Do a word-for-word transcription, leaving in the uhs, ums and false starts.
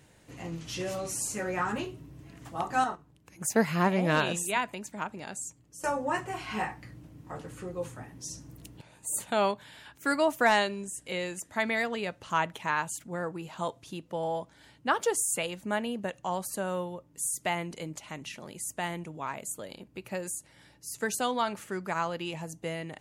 and Jill Siriani. Welcome. Thanks for having hey, us. Yeah, thanks for having us. So what the heck are the Frugal Friends? So Frugal Friends is primarily a podcast where we help people not just save money, but also spend intentionally, spend wisely. Because for so long, frugality has been